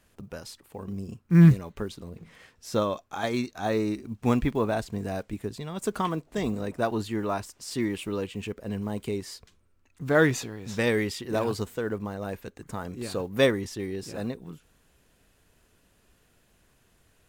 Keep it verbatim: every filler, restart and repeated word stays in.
the best for me, mm. you know, personally. So I, I, when people have asked me that, because, you know, it's a common thing, like that was your last serious relationship. And in my case, very serious, very serious. Yeah. That was a third of my life at the time. Yeah. So very serious. Yeah. And it was